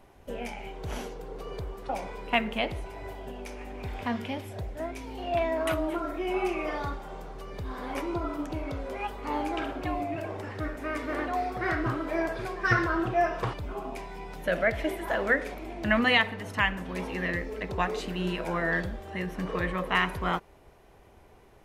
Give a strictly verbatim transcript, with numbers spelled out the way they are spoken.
Yeah. Oh. Have kids? Have kids? Yeah. I'm a girl. I'm a girl. I'm a girl. So breakfast is over. And normally after this time, the boys either like watch T V or play with some toys real fast. Well,